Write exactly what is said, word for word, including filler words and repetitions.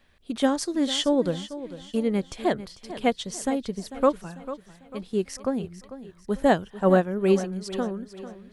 He jostled his shoulder in an attempt to catch a sight of his profile, and he exclaimed, without, however, raising his tone,